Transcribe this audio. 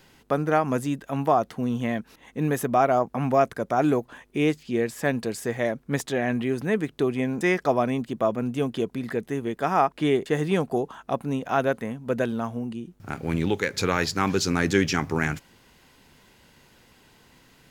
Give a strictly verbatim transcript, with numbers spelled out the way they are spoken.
पंद्रह मजीद अमवात हुई हैं। इनमें से बारह अमवात का ताल्लुक एज केयर सेंटर से है। मिस्टर एंड्रयूज ने विक्टोरियन से कवानीन की पाबंदियों की अपील करते हुए कहा कि शहरियों को अपनी आदतें बदलना होंगी।